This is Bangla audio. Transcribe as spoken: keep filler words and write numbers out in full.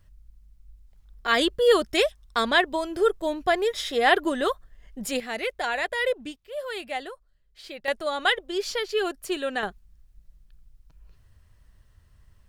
আইপিওতে আমার বন্ধুর কোম্পানির শেয়ারগুলো যে হারে তাড়াতাড়ি বিক্রি হয়ে গেল সেটা তো আমার বিশ্বাসই হচ্ছিল না!